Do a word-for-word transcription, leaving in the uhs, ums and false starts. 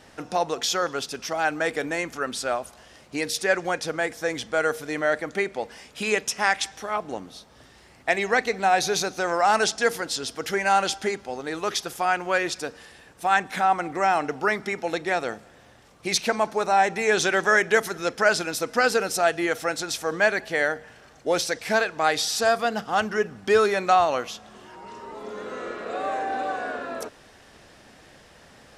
in public service to try and make a name for himself. He instead went to make things better for the American people. He attacks problems. And he recognizes that there are honest differences between honest people, and he looks to find ways to find common ground, to bring people together. He's come up with ideas that are very different than the president's. The president's idea, for instance, for Medicare was to cut it by seven hundred billion dollars.